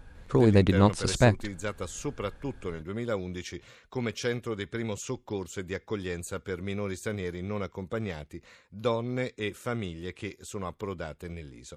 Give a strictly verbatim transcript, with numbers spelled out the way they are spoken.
Truly they did not suspect. Utilizzata soprattutto nel duemilaundici come centro di primo soccorso e di accoglienza per minori stranieri non accompagnati, donne e famiglie che sono approdate nell'isola.